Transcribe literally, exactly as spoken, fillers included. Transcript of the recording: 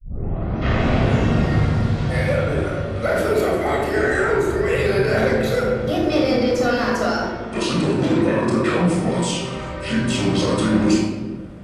Gib mir den Detonator. Das sind doch wohl alte Kampfbots. Schieb zur Seite,